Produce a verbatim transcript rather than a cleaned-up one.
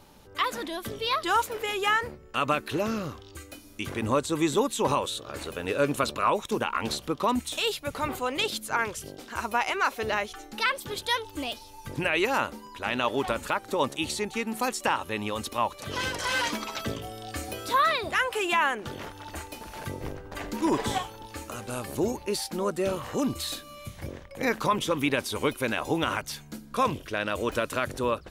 Also dürfen wir? Dürfen wir, Jan? Aber klar. Ich bin heute sowieso zu Hause. Also wenn ihr irgendwas braucht oder Angst bekommt... Ich bekomme vor nichts Angst. Aber Emma vielleicht. Ganz bestimmt nicht. Naja, kleiner roter Traktor und ich sind jedenfalls da, wenn ihr uns braucht. Toll! Danke, Jan. Gut. Aber wo ist nur der Hund? Er kommt schon wieder zurück, wenn er Hunger hat. Komm, kleiner roter Traktor.